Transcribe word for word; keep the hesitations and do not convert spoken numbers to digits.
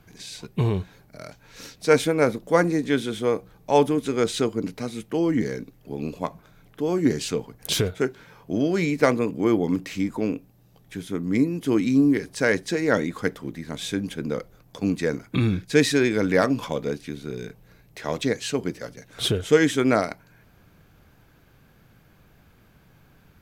是，嗯，呃，再说呢，关键就是说，澳洲这个社会呢，它是多元文化、多元社会，是，所以无疑当中为我们提供就是民族音乐在这样一块土地上生存的空间了，嗯，这是一个良好的就是条件，社会条件，是，所以说呢。